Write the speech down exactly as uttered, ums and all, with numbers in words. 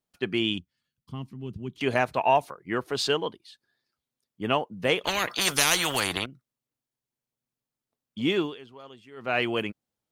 to be comfortable with what you have to offer, your facilities. You know, they aren't evaluating you as well as you're evaluating